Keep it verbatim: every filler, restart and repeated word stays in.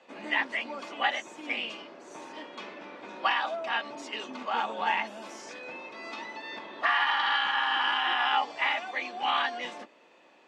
Nothing's what it seems. Welcome to the West. How everyone is